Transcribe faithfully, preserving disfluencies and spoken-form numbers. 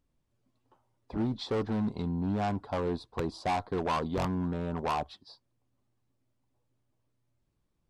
Three children in neon colors play soccer while young man watches.